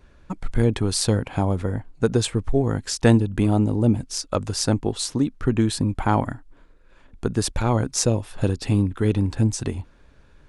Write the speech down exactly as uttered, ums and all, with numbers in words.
Not prepared to assert, however, that this rapport extended beyond the limits of the simple sleep-producing power, but this power itself had attained great intensity.